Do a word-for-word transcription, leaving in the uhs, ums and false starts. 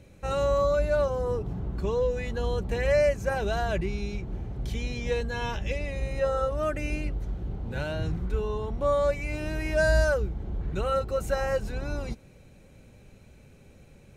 青よ恋の手触り消えないように何度も言うよ残さず